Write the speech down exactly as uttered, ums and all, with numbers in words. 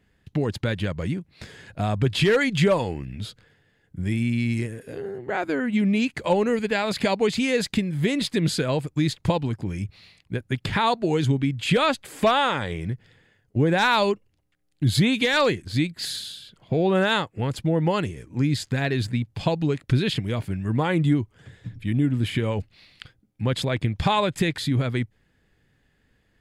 Sports, bad job by you. Uh, but Jerry Jones, the uh, rather unique owner of the Dallas Cowboys, he has convinced himself, at least publicly, that the Cowboys will be just fine without Zeke Elliott. Zeke's holding out, wants more money. At least that is the public position. We often remind you, if you're new to the show, much like in politics, you have a